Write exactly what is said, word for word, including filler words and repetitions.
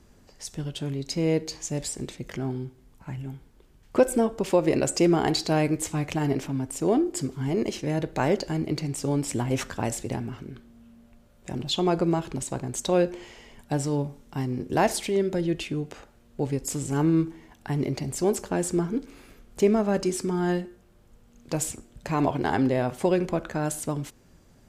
Spiritualität, Selbstentwicklung, Heilung. Kurz noch, bevor wir in das Thema einsteigen, zwei kleine Informationen. Zum einen, ich werde bald einen Intentions-Live-Kreis wieder machen. Wir haben das schon mal gemacht und das war ganz toll. Also ein Livestream bei YouTube, wo wir zusammen einen Intentionskreis machen. Thema war diesmal, das kam auch in einem der vorigen Podcasts, warum